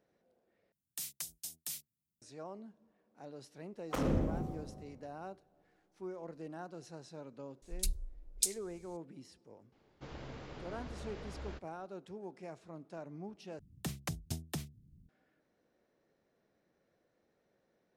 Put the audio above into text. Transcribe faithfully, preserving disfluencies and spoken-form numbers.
A los treinta y cinco años de edad fue ordenado sacerdote y luego obispo. Durante su episcopado tuvo que afrontar muchas